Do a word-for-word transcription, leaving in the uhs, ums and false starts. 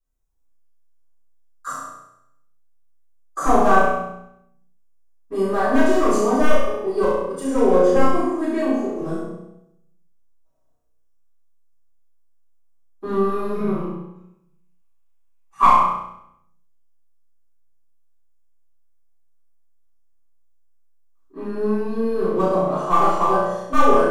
好的，明白。那这种情况下，有就是我知道会不会变苦呢？嗯，好，嗯，我懂了。好的，好的。那我